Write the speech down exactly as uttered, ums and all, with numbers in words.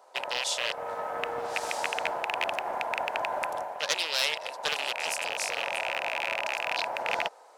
Bullshit. But anyway, it's better than the pistol, so...